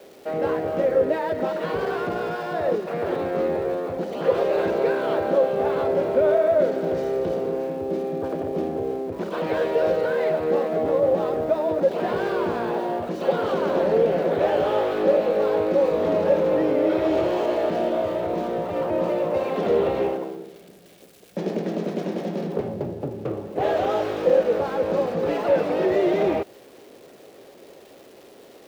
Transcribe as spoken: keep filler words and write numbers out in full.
Not staring at my eyes. Woman, I got no time to turn. I got to live, cause I know I'm gonna die. Why? Hello, everybody gonna Hello, everybody gonna leave me.